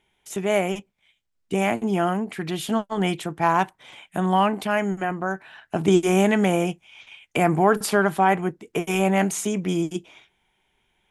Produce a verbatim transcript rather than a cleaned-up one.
Today, Dan Young, traditional naturopath and longtime member of the A N M A and board certified with the A N M C B,